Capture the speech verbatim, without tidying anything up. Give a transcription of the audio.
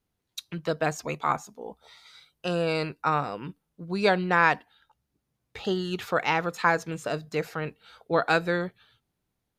the best way possible. And um, we are not paid for advertisements of different or other